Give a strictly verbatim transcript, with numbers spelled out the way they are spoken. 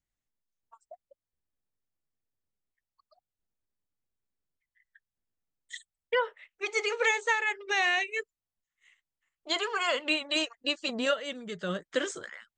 Duh, gue jadi penasaran banget. Jadi bener di di di videoin gitu. Terus